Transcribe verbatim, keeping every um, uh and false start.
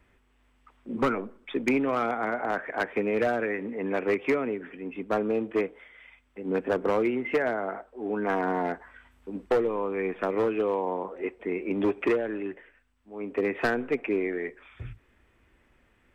bueno, vino a, a, a generar en, en la región y principalmente en nuestra provincia una un polo de desarrollo este, industrial muy interesante que